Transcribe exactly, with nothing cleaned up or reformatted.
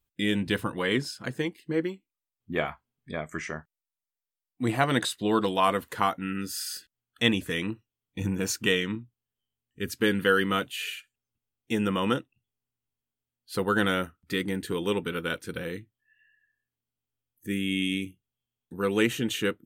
in different ways, I think, maybe. Yeah, yeah, for sure. We haven't explored a lot of Cotton's anything in this game. It's been very much in the moment. So we're going to dig into a little bit of that today. The relationship